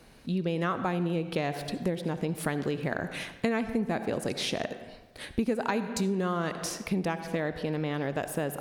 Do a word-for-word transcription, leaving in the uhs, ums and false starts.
You may not buy me a gift. There's nothing friendly here. And I think that feels like shit. Because I do not conduct therapy in a manner that says,